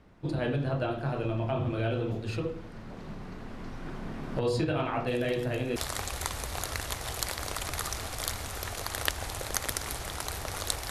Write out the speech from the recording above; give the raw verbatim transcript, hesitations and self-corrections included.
tahay mid hadda aan ka hadalno maqaamka magaalada Muqdisho oo sida aan cadeynay tahay in